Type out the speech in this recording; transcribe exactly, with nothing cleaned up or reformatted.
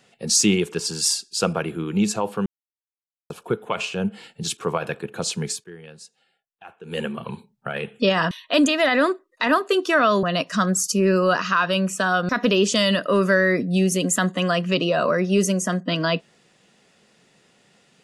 and see if this is somebody who needs help from me. A quick question and just provide that good customer experience at the minimum, right? Yeah. And David, I don't I don't think you're alone when it comes to having some trepidation over using something like video or using something like